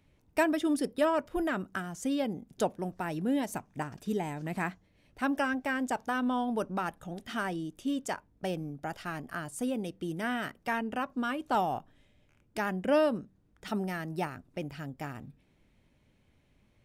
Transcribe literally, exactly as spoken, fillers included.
การประชุมสุดยอดผู้นำอาเซียนจบลงไปเมื่อสัปดาห์ที่แล้วนะคะท่ามกลางการจับตามองบทบาทของไทยที่จะเป็นประธานอาเซียนในปีหน้าการรับไม้ต่อการเริ่มทำงานอย่างเป็นทางการ